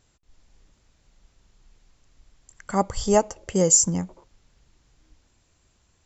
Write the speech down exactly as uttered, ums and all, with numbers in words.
капхед песни